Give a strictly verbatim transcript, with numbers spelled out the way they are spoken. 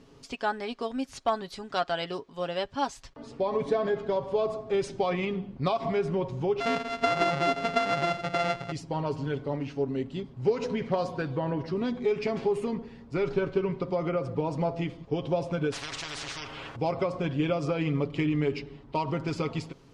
Ոստիկանների կողմից սպանություն կատարելու որևէ փաստ։ Սպանության հետ կապված այս պահին նախ մեզ մոտ ոչ մի սպանած լինել կամ ինչ-որ մեկի, ոչ մի փաստ այդ բանով չունենք, ել չեմ խոսում ձեր թերթերում տպագրած բազմաթիվ հոդվածներ, վարկածներ երազային մտքերի մեջ տարբեր տեսակի